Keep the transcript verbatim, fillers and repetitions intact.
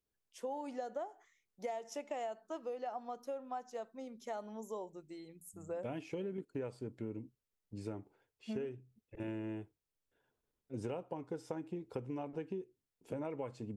Çoğuyla da gerçek hayatta böyle amatör maç yapma imkanımız oldu diyeyim size. Ben şöyle bir kıyas yapıyorum Gizem. Hı. Şey, eee, Ziraat Bankası sanki kadınlardaki Fenerbahçe gibi.